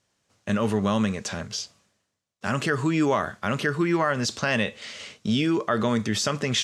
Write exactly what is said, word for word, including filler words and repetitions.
and overwhelming at times. I don't care who you are. I don't care who you are on this planet. You are going through something